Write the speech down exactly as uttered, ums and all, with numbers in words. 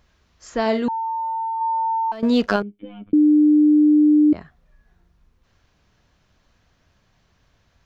Салют, они контакт.